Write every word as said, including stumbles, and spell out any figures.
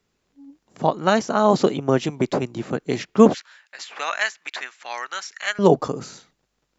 Fault lines are also emerging between different age groups as well as between foreigners and locals.